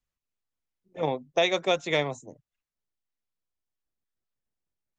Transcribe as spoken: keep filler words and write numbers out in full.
でも、大学は違いますね。